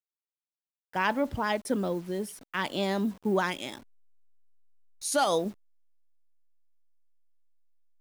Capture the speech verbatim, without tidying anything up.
God replied to Moses, I am who I am. So